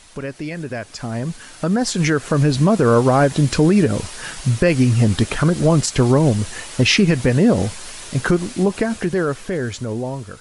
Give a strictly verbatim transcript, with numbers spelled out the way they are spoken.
But at the end of that time, a messenger from his mother arrived in Toledo, begging him to come at once to Rome, as she had been ill and could look after their affairs no longer.